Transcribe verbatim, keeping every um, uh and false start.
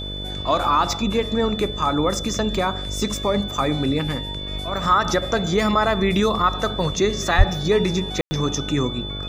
और आज की डेट में उनके फॉलोअर्स की संख्या छह पॉइंट पाँच मिलियन है। और हाँ, जब तक ये हमारा वीडियो आप तक पहुँचे शायद ये डिजिट चेंज हो चुकी होगी।